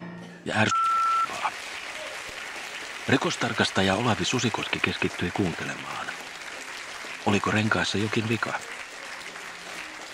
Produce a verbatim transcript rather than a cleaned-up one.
ja ärsyttävää. Rikostarkastaja Olavi Susikoski keskittyi kuuntelemaan. Oliko renkaissa jokin vika?